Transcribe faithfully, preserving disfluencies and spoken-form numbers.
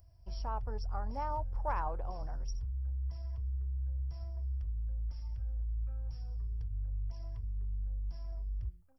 Shoppers are now proud owners.